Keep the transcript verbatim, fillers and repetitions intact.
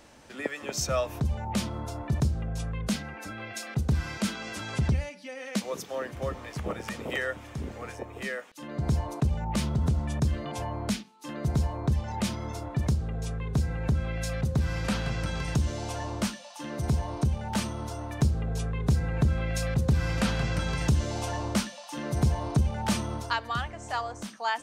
Believe in yourself. What's more important is what is in here, what is in here. I'm Monica Seles, class